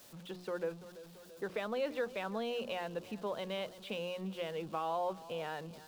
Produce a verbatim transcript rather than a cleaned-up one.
just sort of, your family is your family, and the people in it change and evolve, and